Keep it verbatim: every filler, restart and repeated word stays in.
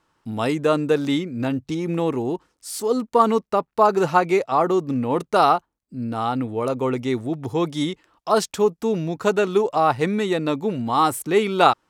ಮೈದಾನ್ದಲ್ಲಿ ನನ್ ಟೀಮ್ನೋರು ಸ್ವಲ್ಪನೂ ತಪ್ಪಾಗ್ದ್ ಹಾಗೆ ಆಡೋದ್ ನೋಡ್ತಾ ನಾನ್ ಒಳಗೊಳ್ಗೇ ಉಬ್ಬ್ ಹೋಗಿ ಅಷ್ಟ್ಹೊತ್ತೂ ಮುಖದಲ್ಲೂ ಆ ಹೆಮ್ಮೆಯ ನಗು ಮಾಸ್ಲೇ ಇಲ್ಲ.